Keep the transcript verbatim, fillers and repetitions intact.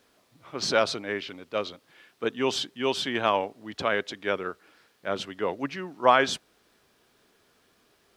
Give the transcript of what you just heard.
assassination. It doesn't. But you'll you'll see how we tie it together as we go. Would you rise?